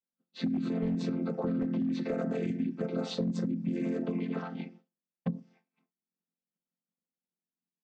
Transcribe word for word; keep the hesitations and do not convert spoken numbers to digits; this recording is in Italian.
Si differenziano da quelle degli scarabei per l'assenza di piedi addominali.